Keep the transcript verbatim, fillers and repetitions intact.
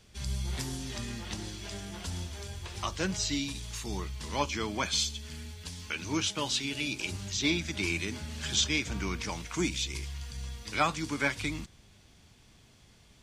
Attentie voor Roger West. Een hoorspelserie in zeven delen, geschreven door John Creasy. Radiobewerking